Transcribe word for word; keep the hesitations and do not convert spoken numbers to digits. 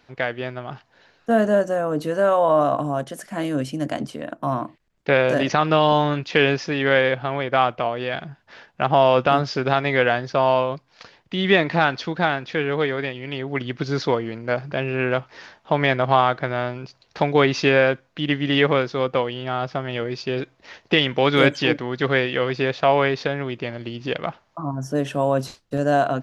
改编的嘛。对对对，我觉得我哦这次看又有新的感觉，嗯，对，李对，沧东确实是一位很伟大的导演。然后当时他那个《燃烧》，第一遍看初看确实会有点云里雾里、不知所云的，但是后面的话，可能通过一些哔哩哔哩或者说抖音啊上面有一些电影博主的解解读，就会有一些稍微深入一点的理解吧。啊，所以说我觉得呃